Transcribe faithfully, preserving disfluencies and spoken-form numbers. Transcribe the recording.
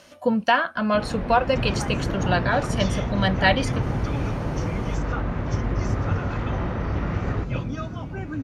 Comptar amb el suport d'aquells textos legals sense comentaris que